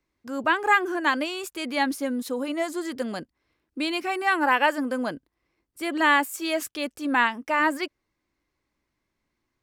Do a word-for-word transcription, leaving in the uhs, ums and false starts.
गोबां रां होनानै स्टेडियामसिम सौहैनो जुजिदोंमोन, बेनिखायनो आं रागा जोंदोंमोन, जेब्ला सि.एस.के. टीमआ गाज्रि